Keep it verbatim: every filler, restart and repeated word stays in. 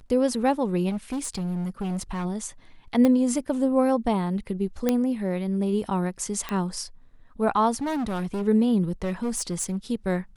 There was revelry and feasting in the Queen's palace, and the music of the royal band could be plainly heard in Lady Aurochs's house, where Ozma and Dorothy remained with their hostess and keeper.